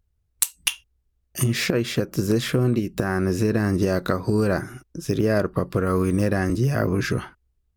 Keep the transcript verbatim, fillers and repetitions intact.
Eshusha ishatu z'eshonda itaano z'erangi ya kahuura ziri aha rupapura rwine erangi ya bujwa.